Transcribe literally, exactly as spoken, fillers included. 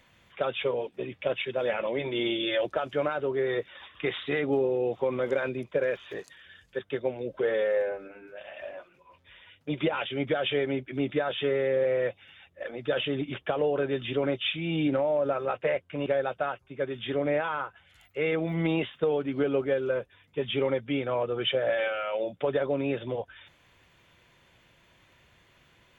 calcio, per il calcio italiano, quindi è un campionato che, che seguo con grande interesse, perché comunque eh, mi piace, mi piace, mi, mi piace eh, mi piace il calore del girone C, no? la, la tecnica e la tattica del girone A, e un misto di quello che è il, che è il girone B, no? Dove c'è un po' di agonismo.